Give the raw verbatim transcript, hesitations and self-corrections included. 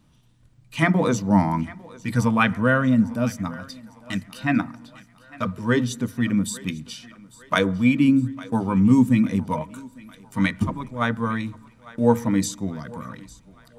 Campbell is wrong because a librarian does not and cannot abridge the freedom of speech by weeding or removing a book from a public library or from a school library.